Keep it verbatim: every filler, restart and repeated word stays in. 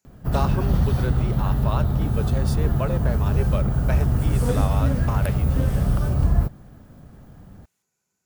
تاہم قدرتی آفات کی وجہ سے بڑے پیمانے پر قحط کی اطلاعات آ رہی تھیں۔